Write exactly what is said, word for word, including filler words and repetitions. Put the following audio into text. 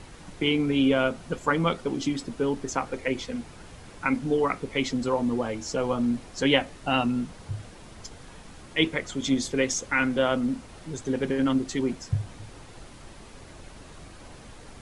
being the uh, the framework that was used to build this application, and more applications are on the way. So um, so yeah, um, Apex was used for this and um, was delivered in under two weeks.